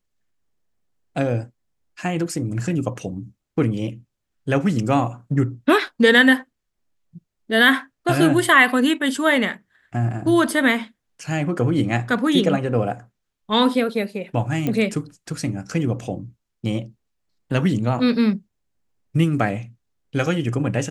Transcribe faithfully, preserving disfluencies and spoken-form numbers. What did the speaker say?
เออให้ทุกสิ่งมันขึ้นอยู่กับผมพูดอย่างนี้แล้วผู้หญิงก็หยุดฮะเดี๋ยวนั้นนะเดี๋ยวนะก็เออคือผู้ชายคนที่ไปช่วยเนี่ยอ่าอ่าพูดใช่ไหมใช่พูดกับผู้หญิงอะกับผู้หญิงที่กำลังจะโดดอะอ๋อโอเคโอเคโอเคบอกให้โอเคทุกทุกสิ่งอะขึ้นอยู่กับผมงี้แล้วผู้หญิงก็อืมอืมนิ่งไปแล้วก็อยู่ๆก็เหมือนได้ส